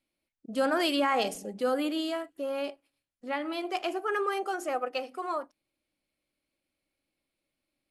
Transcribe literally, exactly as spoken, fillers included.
Yo no diría eso, yo diría que realmente, eso fue un muy buen consejo, porque es como